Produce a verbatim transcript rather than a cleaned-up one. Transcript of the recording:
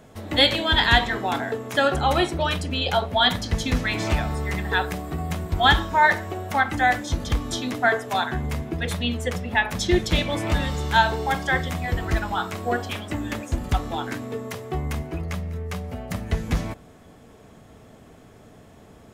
Then you want to add your water. So it's always going to be a one to two ratio. So you're going to have one part cornstarch to two parts water, which means since we have two tablespoons of cornstarch in here, then we're going to want four tablespoons of water.